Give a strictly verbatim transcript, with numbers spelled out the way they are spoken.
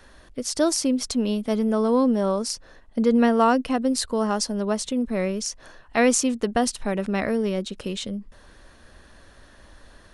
It still seems to me that in the Lowell Mills, and in my log cabin schoolhouse on the western prairies, I received the best part of my early education.